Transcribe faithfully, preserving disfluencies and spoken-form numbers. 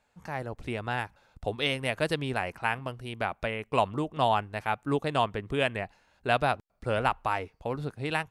ร่างกายเราเพลียมากผมเองเนี่ยก็จะมีหลายครั้งบางทีแบบไปกล่อมลูกนอนนะครับลูกให้นอนเป็นเพื่อนเนี่ยแล้วแบบเผลอหลับไปเพราะรู้สึกให้ร่าง